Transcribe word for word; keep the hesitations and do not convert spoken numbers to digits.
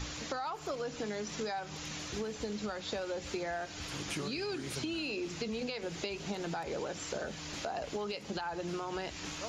For also listeners who have listened to our show this year, Jordan you teased and you gave a big hint about your list, sir. But we'll get to that in a moment.